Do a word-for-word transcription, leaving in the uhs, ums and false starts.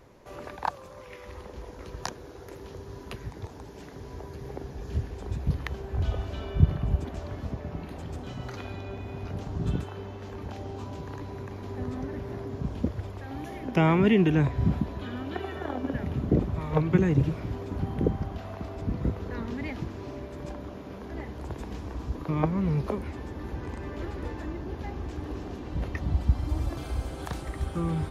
താമര ഉണ്ടല്ലേ, ആമ്പലായിരിക്കും. ആ നോക്കാം.